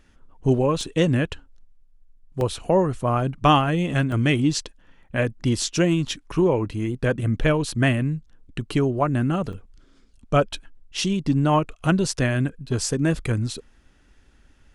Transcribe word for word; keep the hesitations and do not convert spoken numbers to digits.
who was in it, was horrified by and amazed at the strange cruelty that impels men to kill one another. But she did not understand the significance